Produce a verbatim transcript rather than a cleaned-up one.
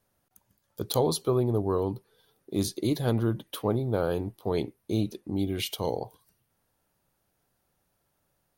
The tallest building in the world is eight hundred twenty-nine point eight meters tall.